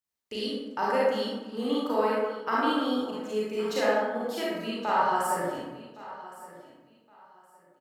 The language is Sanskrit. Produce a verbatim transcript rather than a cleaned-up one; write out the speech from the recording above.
टी, अगति, मिनिकोय्, अमिनी इत्येते च मुख्यद्वीपाः सन्ति।